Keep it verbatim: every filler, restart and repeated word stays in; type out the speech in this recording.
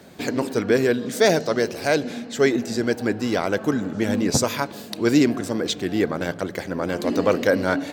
النقطة الباهية اللي فيها بطبيعة الحال شوية التزامات مادية على كل مهني الصحة، وهذه ممكن فما إشكالية معناها قال لك احنا معناها تعتبر كأنها